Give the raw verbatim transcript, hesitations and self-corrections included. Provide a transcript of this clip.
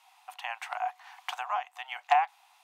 left-hand track to the right. Then you're act